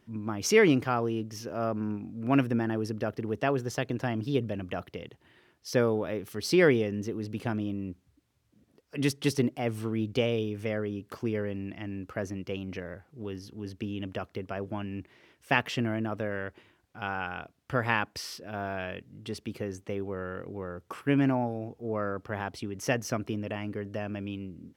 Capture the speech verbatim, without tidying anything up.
my Syrian colleagues, um, one of the men I was abducted with, that was the second time he had been abducted. So uh, for Syrians, it was becoming just just an everyday, very clear and, and present danger was was being abducted by one faction or another, uh, perhaps uh, just because they were, were criminal, or perhaps you had said something that angered them. I mean,